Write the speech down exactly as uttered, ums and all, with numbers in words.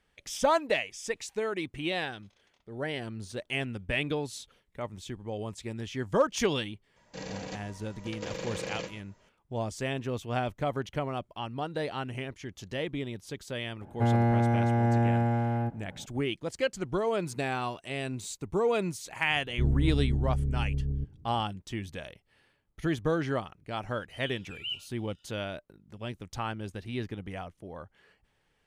Sunday, six thirty p.m., the Rams and the Bengals covering the Super Bowl once again this year, virtually, as uh, the game, of course, out in Los Angeles. We'll have coverage coming up on Monday on Hampshire Today, beginning at six a.m., and, of course, on the Press Pass once again next week. Let's get to the Bruins now, and the Bruins had a really rough night on Tuesday. Patrice Bergeron got hurt, head injury. We'll see what uh, the length of time is that he is going to be out for.